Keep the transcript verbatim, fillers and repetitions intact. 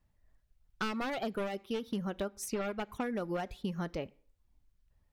আমাৰ এগৰাকীয়ে সিহঁতক চিঞৰ বাখৰ লগোৱাত সিহঁতে